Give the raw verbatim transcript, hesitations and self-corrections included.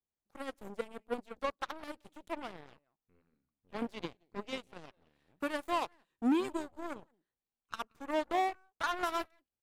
우크라이나 전쟁의 본질도 달러의 기축통화예요. 본질이 거기에 있어요. 그래서 미국은 앞으로도 달러가